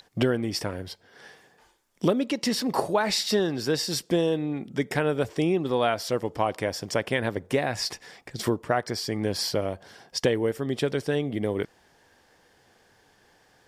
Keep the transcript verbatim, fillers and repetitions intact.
during these times. Let me get to some questions. This has been the kind of the theme of the last several podcasts, since I can't have a guest because we're practicing this uh, stay away from each other thing. You know what it